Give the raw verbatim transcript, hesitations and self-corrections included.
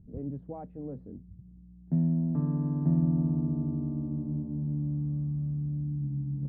and just watch and listen.